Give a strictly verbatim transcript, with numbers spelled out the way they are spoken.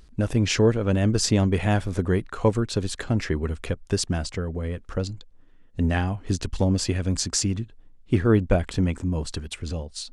Nothing short of an embassy on behalf of the great coverts of his country would have kept this master away at present, and now, his diplomacy having succeeded, he hurried back to make the most of its results.